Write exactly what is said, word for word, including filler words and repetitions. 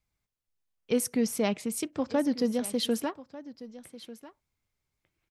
Est-ce que c'est accessible pour toi de te dire ces choses-là ?